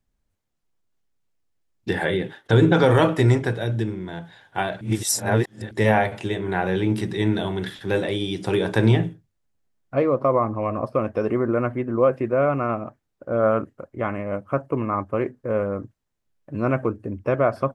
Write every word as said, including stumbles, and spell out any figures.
دي حقيقة. طب انت جربت ان انت تقدم ع- في السي في بتاعك ل- من على لينكد ان او من خلال اي طريقة تانية؟ ايوه طبعا، هو انا اصلا التدريب اللي انا فيه دلوقتي ده انا آه يعني خدته من عن طريق آه ان انا كنت متابع صفحه